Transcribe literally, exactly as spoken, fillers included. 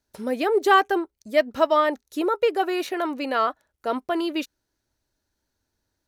भयं जातम् यत् भवान् किमपि गवेषणं विना कम्पनीविषये